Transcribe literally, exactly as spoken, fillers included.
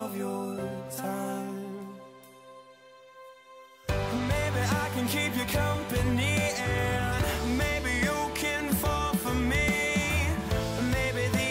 of your time. Maybe I can keep you company, and maybe you can fall for me.